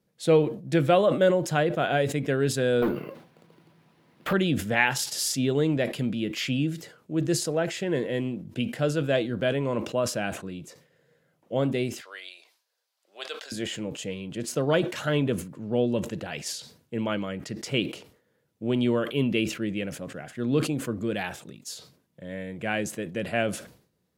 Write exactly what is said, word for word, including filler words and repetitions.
So developmental type, I think there is a pretty vast ceiling that can be achieved with this selection. And, and because of that, you're betting on a plus athlete on day three with a positional change. It's the right kind of roll of the dice, in my mind, to take when you are in day three of the N F L draft. You're looking for good athletes and guys that, that have